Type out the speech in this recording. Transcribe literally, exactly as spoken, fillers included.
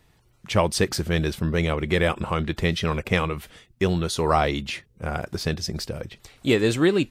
child sex offenders from being able to get out in home detention on account of illness or age uh, at the sentencing stage. Yeah, there's really